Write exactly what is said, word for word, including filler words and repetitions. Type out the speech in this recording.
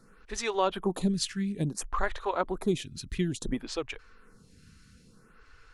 Physiological chemistry and its practical applications appears to be the subject.